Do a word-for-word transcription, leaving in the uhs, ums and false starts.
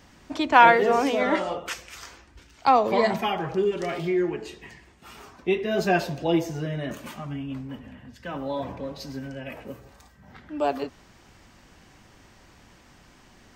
Key tires this, on here. Uh, oh, carbon yeah. fiber hood right here, which it does have some places in it. I mean, it's got a lot of places in it actually. But it